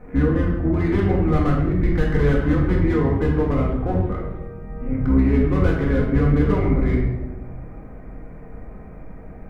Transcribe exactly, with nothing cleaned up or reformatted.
descubriremos la magnífica creación de Dios de todas las cosas, incluyendo la creación del hombre.